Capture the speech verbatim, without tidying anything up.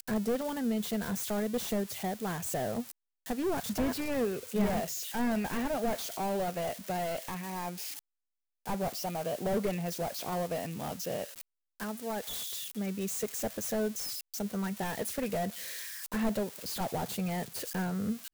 I did want to mention I started the show Ted Lasso. Have you watched that? Did you? Yeah. Yes. Um, I haven't watched all of it, but I have. I've watched some of it. Logan has watched all of it and loves it. I've watched maybe six episodes, something like that. It's pretty good. I had to stop watching it um,